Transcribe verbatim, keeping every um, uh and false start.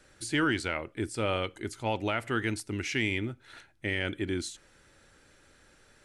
series out. It's uh, it's called Laughter Against the Machine, and it is